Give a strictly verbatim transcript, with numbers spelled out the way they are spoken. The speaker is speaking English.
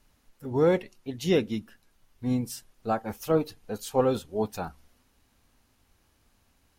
The word "Egiagig" means "like a throat that swallows water".